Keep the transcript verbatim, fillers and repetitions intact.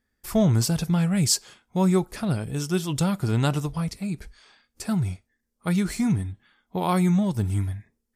form is that of my race, while your colour is a little darker than that of the white ape. Tell me, are you human, or are you more than human?"